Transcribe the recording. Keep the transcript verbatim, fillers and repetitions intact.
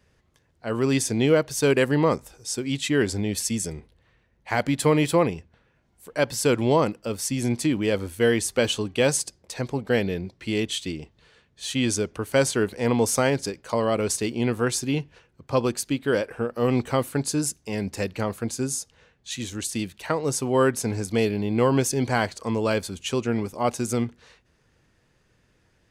I release a new episode every month, so each year is a new season. Happy twenty twenty! For episode one of season two, we have a very special guest, Temple Grandin, P H D. She is a professor of animal science at Colorado State University, a public speaker at her own conferences and TED conferences. She's received countless awards and has made an enormous impact on the lives of children with autism.